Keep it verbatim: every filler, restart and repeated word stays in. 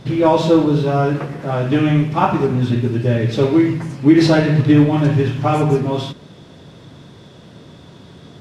He also was uh, uh, doing popular music of the day, so we, we decided to do one of his probably most